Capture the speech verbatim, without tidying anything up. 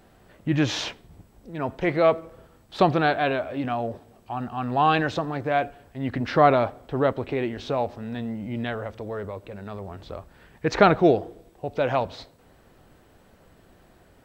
you just, you know, pick up something at, at a, you know, on online or something like that, and you can try to, to replicate it yourself, and then you never have to worry about getting another one. So it's kind of cool. Hope that helps.